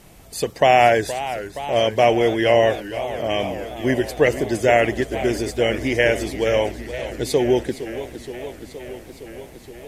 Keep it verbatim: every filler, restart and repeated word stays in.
surprised uh, by where we are. Um, we've expressed the desire to get the business done. He has as well. And so we'll continue.